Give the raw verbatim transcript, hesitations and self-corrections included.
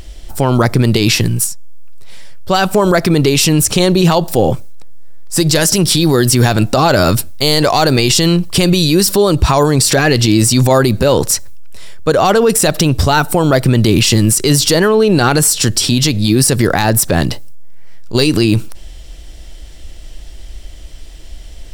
Platform recommendations. Platform recommendations can be helpful. Suggesting keywords you haven't thought of, and automation can be useful in powering strategies you've already built. But auto-accepting platform recommendations is generally not a strategic use of your ad spend. Lately,